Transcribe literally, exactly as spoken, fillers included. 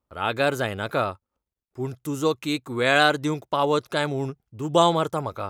रागार जायनाका, पूण तुजो केक वेळार दिवंक पावत काय म्हूण दुबाव मारता म्हाका.